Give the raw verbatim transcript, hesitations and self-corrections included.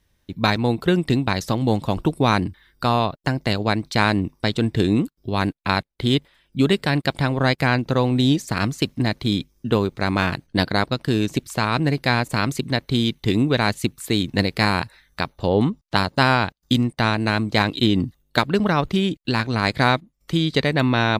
บ่ายโมงครึ่งถึงบ่ายสองโมงของทุกวันก็ตั้งแต่วันจันทร์ไปจนถึงวันอาทิตย์อยู่ด้วยกันกับทางรายการตรงนี้สามสิบนาทีโดยประมาณนะครับก็คือ สิบสามนาฬิกาสามสิบนาทีถึงเวลา สิบสี่นาฬิกากับผมตาตาอินตานามยางอินกับเรื่องราวที่หลากหลายครับที่จะได้นำมา